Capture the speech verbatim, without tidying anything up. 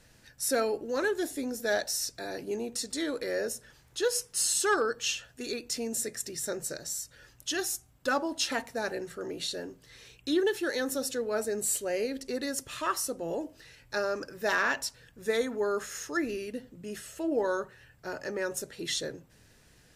So one of the things that uh, you need to do is just search the eighteen sixty census. Just double check that information. Even if your ancestor was enslaved, it is possible um, that they were freed before uh, emancipation.